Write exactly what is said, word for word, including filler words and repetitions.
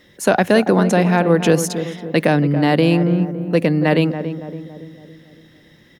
So I feel like the ones I had were just like a netting, like a netting